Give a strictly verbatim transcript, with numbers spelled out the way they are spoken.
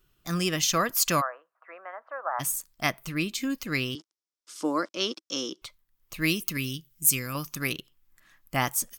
and leave a short story, three minutes or less, at three two three, four eight eight, three three zero three. That's